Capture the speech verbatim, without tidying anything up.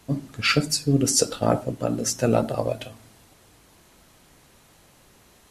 Geschäftsführer des Zentralverbandes der Landarbeiter.